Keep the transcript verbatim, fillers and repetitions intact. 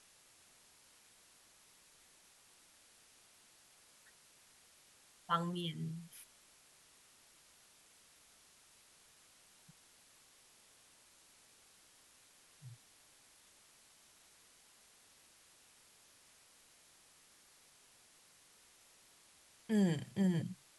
方面。嗯嗯